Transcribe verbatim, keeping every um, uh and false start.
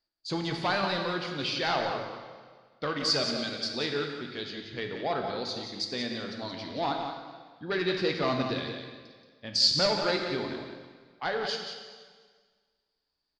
So when you finally emerge from the shower, thirty-seven minutes later, because you pay the water bill so you can stay in there as long as you want, you're ready to take on the day. And smell great doing it. Irish